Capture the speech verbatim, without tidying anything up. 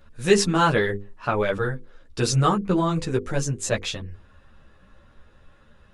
This matter, however, does not belong to the present section.